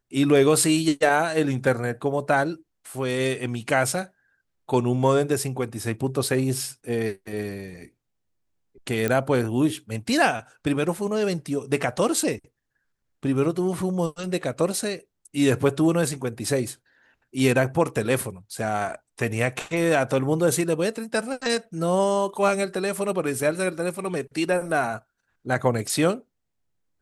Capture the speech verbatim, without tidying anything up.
Y luego sí, ya el internet como tal fue en mi casa con un módem de cincuenta y seis punto seis eh, eh, que era pues, uy, mentira. Primero fue uno de veinte, de catorce. Primero tuvo fue un modem de catorce y después tuvo uno de cincuenta y seis. Y era por teléfono. O sea, tenía que a todo el mundo decirle, voy a entrar a internet, no cojan el teléfono, pero si se alzan el teléfono me tiran la, la conexión.